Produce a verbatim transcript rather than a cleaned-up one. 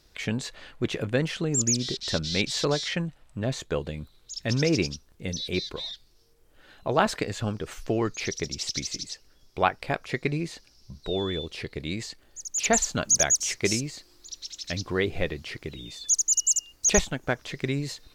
actions, which eventually lead to mate selection, nest building, and mating in April. Alaska is home to four chickadee species: black-capped chickadees, boreal chickadees, chestnut-backed chickadees, and gray-headed chickadees. Chestnut-backed chickadees